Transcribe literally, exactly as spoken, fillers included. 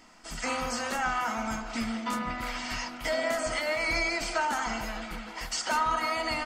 Things that I would do. There's a fire starting in